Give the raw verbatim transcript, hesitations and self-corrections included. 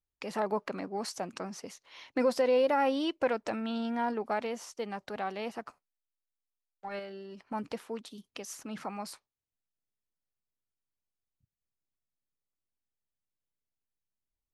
que es algo que me gusta. Entonces, me gustaría ir ahí, pero también a lugares de naturaleza, como el Monte Fuji, que es muy famoso.